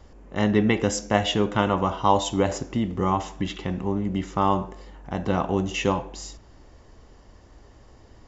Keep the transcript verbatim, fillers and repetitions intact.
and they make a special kind of a house recipe broth which can only be found at their own shops.